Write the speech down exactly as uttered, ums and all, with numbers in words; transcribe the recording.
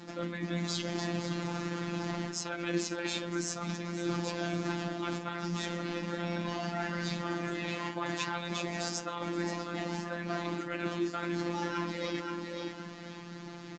Something new strange. So meditation was something new. I found stronger and more Irish, quite challenging to start with, then incredibly valuable.